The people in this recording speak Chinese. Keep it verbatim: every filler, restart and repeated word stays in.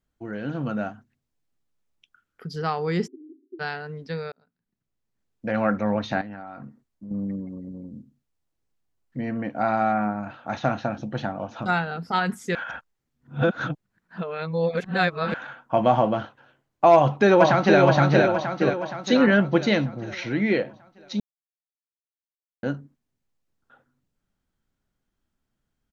古人什么的。不知道，我也想不起来了。你这个等一会儿，等会儿我想一想啊。嗯，明明啊啊，算了算了，是不想了，我操。算了，放弃了。我我知道有没有好吧好吧。哦，对对，我想起来了，我想起来了，我想起来了，我想起来了。今人不见古时月。